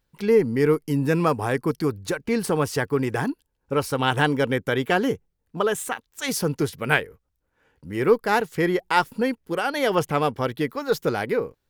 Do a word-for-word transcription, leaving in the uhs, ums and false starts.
ले मेरो इन्जिनमा भएको त्यो जटिल समस्याको निदान र समाधान गर्ने तरिकाले मलाई साँच्चै सन्तुष्ट बनायो। मेरो कार फेरि आफ्नै पुरानै अवस्थामा फर्किएको जस्तो लाग्यो।